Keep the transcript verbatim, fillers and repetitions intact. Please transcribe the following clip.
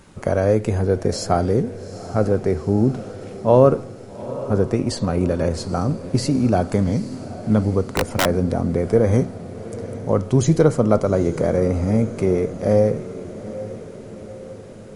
कह रहा है कि हज़रत साले, हज़रत हूद और हज़रत इस्माईल अलैहिस्सलाम इसी इलाके में नबूवत का फ़राइज़ अंजाम देते रहे। और दूसरी तरफ अल्लाह ताला ये कह रहे हैं कि ए